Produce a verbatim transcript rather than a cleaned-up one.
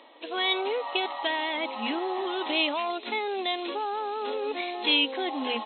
When you get back, you'll be all tender and warm. See, couldn't we